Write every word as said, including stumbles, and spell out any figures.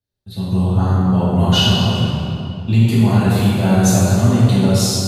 رو هم با اون آشنا کنیم. لینک معرفی و ثبت نام این کلاس